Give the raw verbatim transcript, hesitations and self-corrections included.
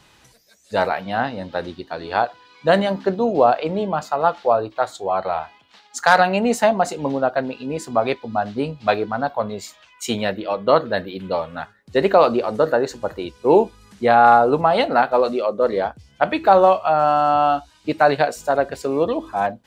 jaraknya yang tadi kita lihat. Dan yang kedua, ini masalah kualitas suara. Sekarang ini saya masih menggunakan mic ini sebagai pembanding bagaimana kondisinya di outdoor dan di indoor. Nah, jadi kalau di outdoor tadi seperti itu, ya lumayan lah kalau di outdoor ya. Tapi kalau uh, kita lihat secara keseluruhan,